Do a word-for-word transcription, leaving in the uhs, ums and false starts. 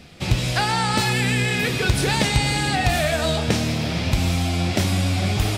I could tell